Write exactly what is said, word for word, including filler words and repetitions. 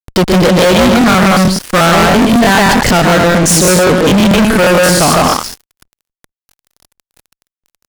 The tomato comes fried in fat cover and served with any preferred sauce.